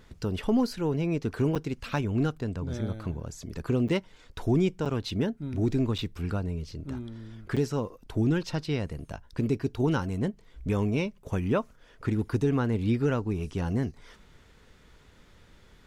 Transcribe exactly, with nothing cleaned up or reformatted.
어떤 혐오스러운 행위들 그런 것들이 다 용납된다고 네. 생각한 것 같습니다. 그런데 돈이 떨어지면 음. 모든 것이 불가능해진다. 음. 그래서 돈을 차지해야 된다. 근데 그 돈 안에는 명예, 권력 그리고 그들만의 리그라고 얘기하는